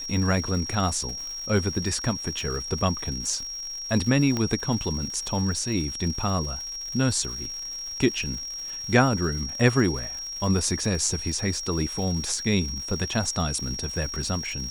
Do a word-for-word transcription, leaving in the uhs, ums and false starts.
in Raglan Castle over the discomfiture of the bumpkins, and many were the compliments Tom received in parlour, nursery, kitchen, guardroom, everywhere, on the success of his hastily formed scheme for the chastisement of their presumptions.